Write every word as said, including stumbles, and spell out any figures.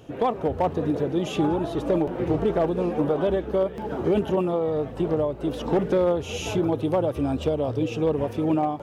Doar că o parte dintre dâns și în sistemul public, având în vedere că într-un timp relativ scurt și motivarea financiară a dânșilor va fi una